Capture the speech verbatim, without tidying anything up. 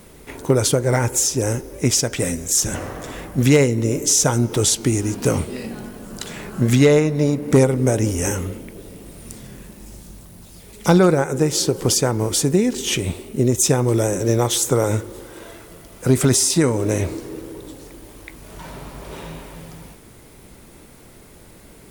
con la sua grazia e sapienza. Vieni, Santo Spirito, vieni per Maria. Allora adesso possiamo sederci, iniziamo la, la nostra riflessione.